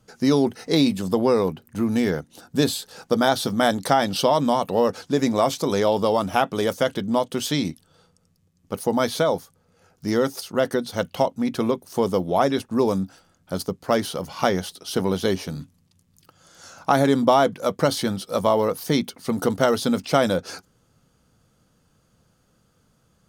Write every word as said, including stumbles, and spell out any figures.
The old age of the world drew near. This the mass of mankind saw not, or, living lustily, although unhappily affected not to see. But for myself, the earth's records had taught me to look for the widest ruin as the price of highest civilization. I had imbibed a prescience of our fate from comparison of China.